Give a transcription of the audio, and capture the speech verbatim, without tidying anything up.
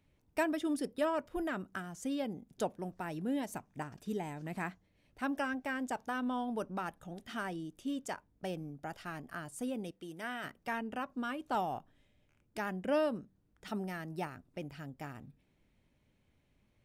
การประชุมสุดยอดผู้นำอาเซียนจบลงไปเมื่อสัปดาห์ที่แล้วนะคะท่ามกลางการจับตามองบทบาทของไทยที่จะเป็นประธานอาเซียนในปีหน้าการรับไม้ต่อการเริ่มทำงานอย่างเป็นทางการ